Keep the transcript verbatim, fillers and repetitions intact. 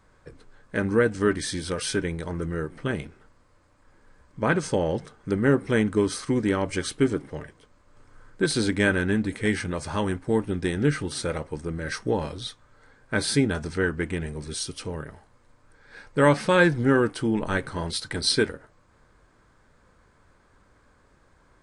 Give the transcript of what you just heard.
and red vertices are sitting on the mirror plane. By default, the mirror plane goes through the object's pivot point. This is again an indication of how important the initial setup of the mesh was, as seen at the very beginning of this tutorial. There are five mirror tool icons to consider.